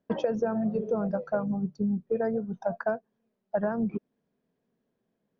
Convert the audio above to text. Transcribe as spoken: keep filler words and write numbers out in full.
gice za mugitondo akankubita imipira y'ubutaka arambwira ati